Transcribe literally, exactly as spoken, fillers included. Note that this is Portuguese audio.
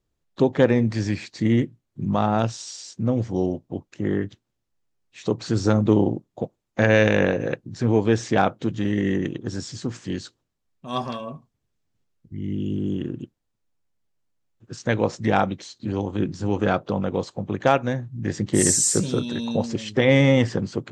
Estou querendo desistir, mas não vou, porque estou precisando co- é, desenvolver esse hábito de exercício físico. Aham. E esse negócio de hábitos, desenvolver, desenvolver hábito é um negócio complicado, né? Dizem que você precisa ter Sim. consistência, não sei o